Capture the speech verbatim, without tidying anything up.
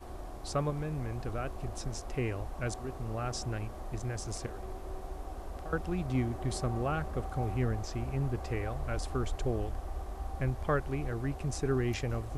Some amendment of Atkinson's tale, as written last night, is necessary, partly due to some lack of coherency in the tale as first told, and partly a reconsideration of the